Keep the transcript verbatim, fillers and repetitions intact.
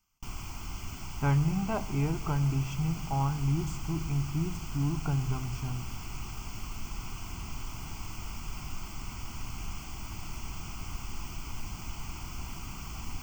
Turning the air conditioning on leads to increased fuel consumption.